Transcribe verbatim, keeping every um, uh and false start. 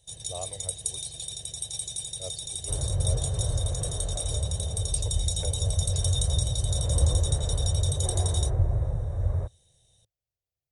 Planung halt berücksichtigen. Dazu gehört zum Beispiel Shoppingcenter.